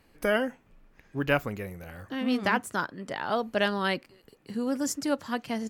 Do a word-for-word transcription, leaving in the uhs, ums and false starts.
there. We're definitely getting there. I mean, mm. that's not in doubt, but I'm like, who would listen to a podcast